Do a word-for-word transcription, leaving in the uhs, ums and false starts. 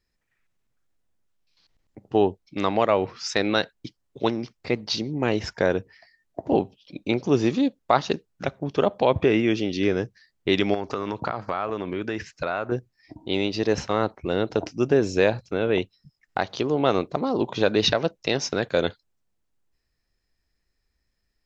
Pô, na moral, cena icônica demais, cara. Pô, inclusive parte da cultura pop aí hoje em dia, né? Ele montando no cavalo no meio da estrada, indo em direção a Atlanta, tudo deserto, né, velho? Aquilo, mano, tá maluco, já deixava tenso, né, cara?